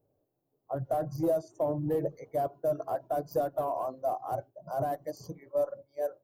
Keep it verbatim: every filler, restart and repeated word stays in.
Artaxias founded a capital, Artaxata, on the Arachus River near